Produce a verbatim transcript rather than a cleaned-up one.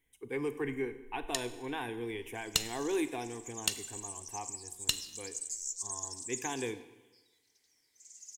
But they look pretty good. I thought, well, not really a trap game. I really thought North Carolina could come out on top in this one, but um, they kind of